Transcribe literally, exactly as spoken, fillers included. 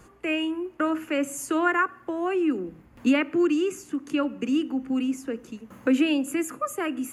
tem professor apoio. E é por isso que eu brigo por isso aqui. Ô, gente, vocês conseguem